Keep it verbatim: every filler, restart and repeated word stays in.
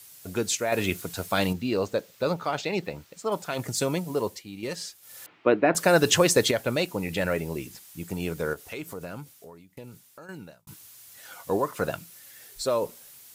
a good strategy for to finding deals that doesn't cost you anything. It's a little time consuming, a little tedious, but that's kind of the choice that you have to make when you're generating leads. You can either pay for them or you can earn them or work for them. So